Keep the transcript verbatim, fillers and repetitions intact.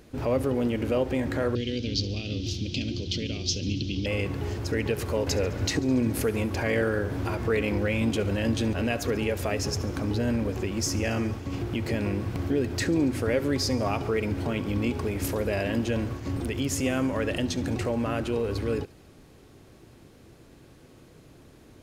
However, when you're developing a carburetor, there's a lot of mechanical trade-offs that need to be made. It's very difficult to tune for the entire operating range of an engine, and that's where the E F I system comes in with the E C M. You can really tune for every single operating point uniquely for that engine. The E C M, or the engine control module, is really